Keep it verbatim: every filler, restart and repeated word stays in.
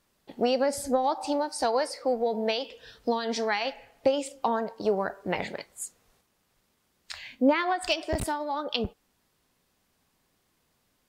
We have a small team of sewers who will make lingerie based on your measurements. Now let's get into the sew along and